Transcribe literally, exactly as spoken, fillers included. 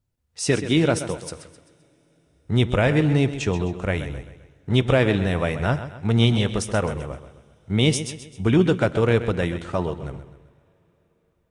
Сергей Ростовцев. Неправильные пчелы Украины. Неправильная война, мнение постороннего. Месть – блюдо, которое подают холодным.